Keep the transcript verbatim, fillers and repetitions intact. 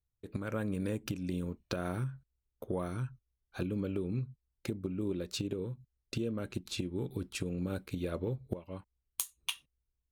ma rangine kilingo tar, kwar, alum alum ki blue lacido tye ma kicibo ocung ma kiyabo woko.